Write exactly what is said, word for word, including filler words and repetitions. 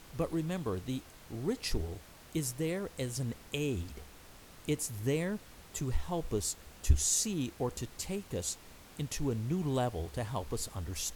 But remember, the ritual is there as an aid. It's there to help us to see or to take us into a new level, to help us understand.